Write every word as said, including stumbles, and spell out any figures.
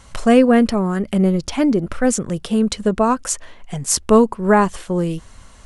Play went on, and an attendant presently came to the box and spoke wrathfully.